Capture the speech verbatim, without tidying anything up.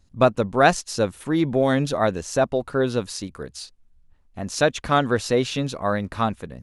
But the breasts of freeborns are the sepulchres of secrets, and such conversations are in confidence.